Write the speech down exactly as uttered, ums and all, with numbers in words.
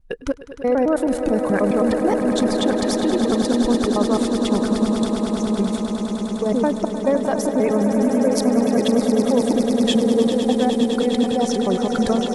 That's the